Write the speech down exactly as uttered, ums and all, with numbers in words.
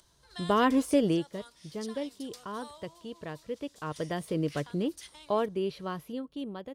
बाढ़ से लेकर जंगल की आग तक की प्राकृतिक आपदा से निपटने और देशवासियों की मदद